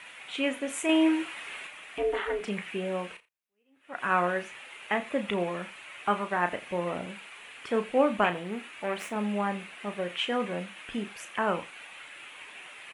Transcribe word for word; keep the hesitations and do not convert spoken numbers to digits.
She is the same in the hunting field, waiting for hours at the door of a rabbit burrow, till poor Bunny or some one of her children peeps out.